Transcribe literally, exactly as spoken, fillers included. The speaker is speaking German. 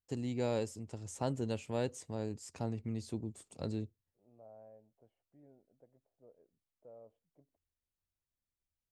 Liga ist interessant in der Schweiz, weil das kann ich mir nicht so gut, also Nein, das Spiel, da gibt's nur, da gibt's